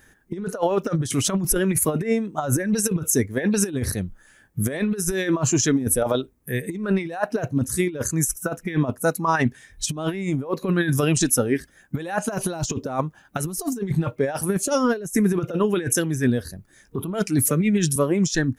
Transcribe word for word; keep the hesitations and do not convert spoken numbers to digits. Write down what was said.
אם אתה רואה אותם בשלושה מוצרים נפרדים, אז אין בזה בצק, ואין בזה לחם, ואין בזה משהו שמייצר, אבל אם אני לאט לאט מתחיל להכניס קצת קמח, קצת מים, שמרים ועוד כל מיני דברים שצריך, ולאט לאט לאש אותם, אז בסוף זה מתנפח, ואפשר לשים את זה בתנור ולייצר מזה לחם. זאת אומרת, לפעמים יש דברים שהם